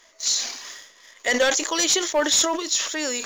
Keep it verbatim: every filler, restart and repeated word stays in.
And the articulation for the strobe is really